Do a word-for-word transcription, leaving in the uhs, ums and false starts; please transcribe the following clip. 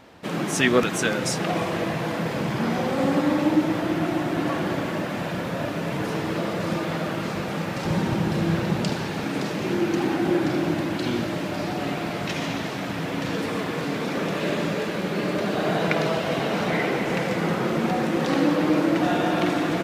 Let's see what it says.